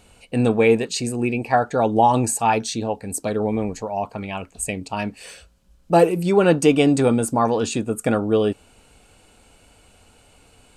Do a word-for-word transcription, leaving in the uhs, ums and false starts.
in the way that she's a leading character alongside She-Hulk and Spider-Woman, which were all coming out at the same time. But if you want to dig into a Miz Marvel issue that's going to really